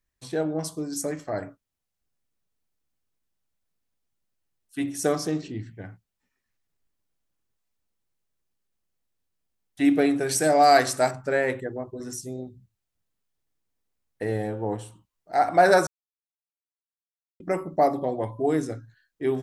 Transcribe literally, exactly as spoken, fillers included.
assistir algumas coisas de sci-fi. Ficção científica. Tipo Interestelar, Star Trek, alguma coisa assim. É, eu gosto. Ah, mas às vezes, preocupado com alguma coisa, eu